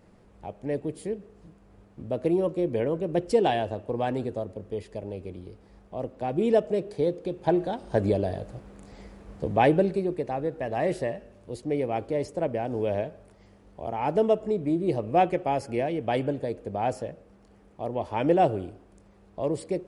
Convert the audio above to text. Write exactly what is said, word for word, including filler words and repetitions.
अपने कुछ बकरियों के भेड़ों के बच्चे लाया था कुर्बानी के तौर पर पेश करने के लिए, और काबील अपने खेत के फल का हदिया लाया था। तो बाइबल की जो किताब पैदाइश है उसमें ये वाक़या इस तरह बयान हुआ है। और आदम अपनी बीवी हव्वा के पास गया, ये बाइबल का इक़्तिबास है, और वह हामिला हुई और उसके